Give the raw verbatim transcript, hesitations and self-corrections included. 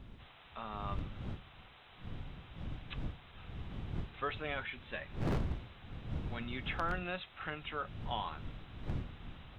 Um, first thing I should say, when you turn this printer on,